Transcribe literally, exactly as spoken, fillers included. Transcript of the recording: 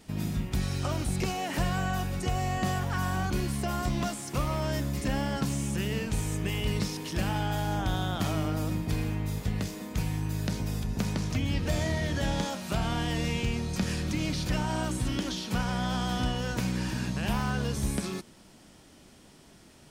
Uns gehört der Anfang, was folgt, das ist nicht klar. Die Wälder weit, die Straßen schmal, alles zu